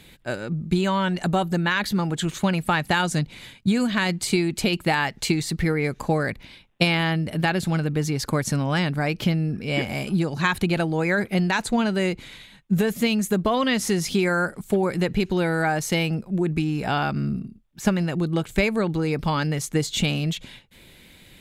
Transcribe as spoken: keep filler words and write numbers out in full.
uh, beyond above the maximum, which was twenty-five thousand dollars, you had to take that to Superior Court. And that is one of the busiest courts in the land, right? Can yeah. uh, you'll have to get a lawyer, and that's one of the the things. The bonuses here for that people are uh, saying would be um, something that would look favorably upon this this change.